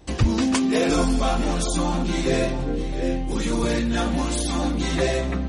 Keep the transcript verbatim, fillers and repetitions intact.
Elomba musungire, uyuwe na musungire.